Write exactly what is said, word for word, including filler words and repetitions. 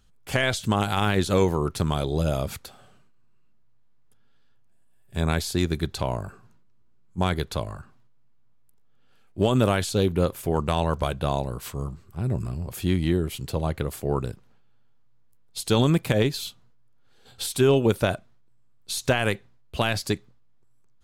cast my eyes over to my left, and I see the guitar, my guitar, one that I saved up for dollar by dollar for, I don't know, a few years until I could afford it. Still in the case, still with that static plastic